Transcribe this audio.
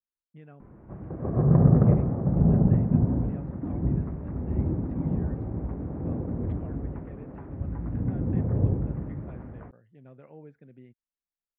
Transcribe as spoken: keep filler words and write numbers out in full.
You know, okay, so let's say that somebody else had taught me this, let's say it's two years. Well, which card would you get into? The one that's ten times safer, or the one that's two times safer? You know, they're always going to be